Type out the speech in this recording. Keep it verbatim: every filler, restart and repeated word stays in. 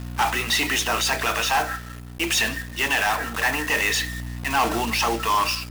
A principis del segle passat, Ibsen generà un gran interès en alguns autors